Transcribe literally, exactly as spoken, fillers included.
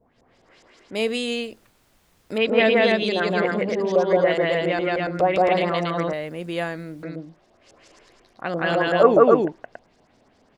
Maybe, maybe, maybe I'm eating you know, hitting every day. Maybe I'm biting every day. Maybe I'm, I don't know. I don't know. Oh, oh.